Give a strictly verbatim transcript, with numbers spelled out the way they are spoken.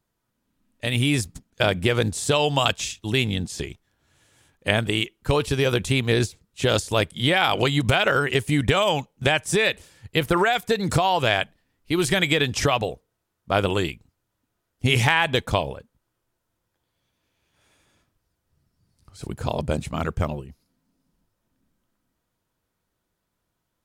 And he's uh, given so much leniency. And the coach of the other team is just like, yeah, well, you better. If you don't, that's it. If the ref didn't call that, he was going to get in trouble by the league. He had to call it. So we call a bench minor penalty.